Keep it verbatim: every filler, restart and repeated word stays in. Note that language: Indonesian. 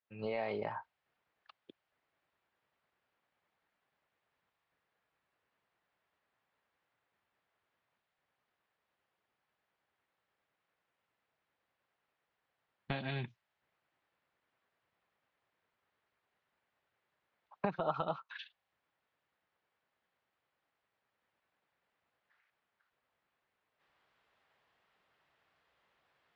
Iya iya. Mhm.